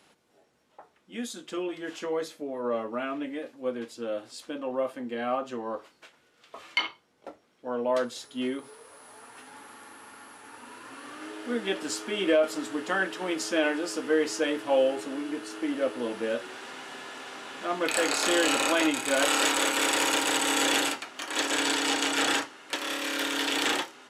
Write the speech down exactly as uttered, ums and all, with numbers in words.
Use the tool of your choice for uh, rounding it, whether it's a spindle rough and gouge or, or a large skew. We'll get the speed up since we turn between centers. This is a very safe hole, so we can get the speed up a little bit. Now I'm going to take a series of planing cuts.